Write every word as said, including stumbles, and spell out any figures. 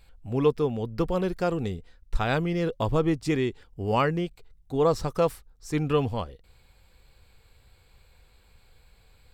মূলত মদ্যপানের কারণে থায়ামিনের অভাবের জেরে ওয়ার্নিক কোরাসাকফ সিন্ড্রোম হয়।